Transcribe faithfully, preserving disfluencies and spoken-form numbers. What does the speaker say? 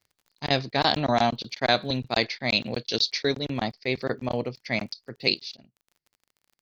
I have gotten around to travelling by train, which is truly my favourite mode of transportation.